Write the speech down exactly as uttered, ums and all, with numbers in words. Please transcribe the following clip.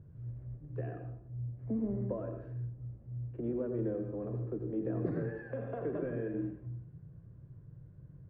down. Mm-hmm. But can you let me know someone else puts me down first? Because then